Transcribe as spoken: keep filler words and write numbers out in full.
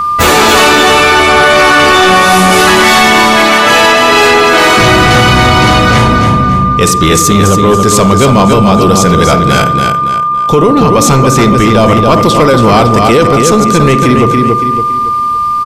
S B S Sinhala ප්‍රවෘත්ති සමග මම මధుරසන විරත්න. කොරෝනා වසංගතයෙන් පීඩාවට පත් ඔස්ට්‍රේලියානු ආර්ථිකය ප්‍රතිසංස්කරණය කිරීම